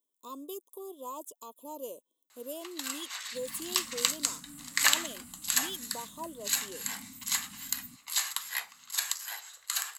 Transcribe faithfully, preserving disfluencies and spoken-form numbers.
ᱟᱢᱵᱮᱫᱠᱚᱨ ᱨᱟᱡᱽ ᱟᱠᱷᱲᱟ ᱨᱮ ᱨᱮᱱ ᱢᱤᱫ ᱨᱟᱹᱥᱤᱭᱟᱹᱭ ᱦᱩᱭ ᱞᱮᱱᱟ, ᱯᱟᱞᱮᱱ ᱢᱤᱫ ᱵᱟᱦᱟᱞ ᱨᱟᱹᱥᱤᱭᱟᱹ᱾